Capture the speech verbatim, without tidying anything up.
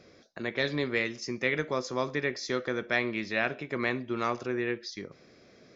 En aquest nivell s'integra qualsevol direcció que depengui jeràrquicament d'una altra direcció.